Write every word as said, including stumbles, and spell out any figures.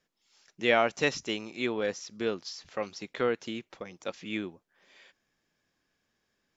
They are testing U S builds from security point of view.